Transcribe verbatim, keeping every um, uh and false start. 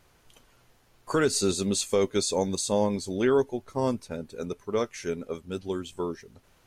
Criticisms focus on the song's lyrical content and the production of Midler's version.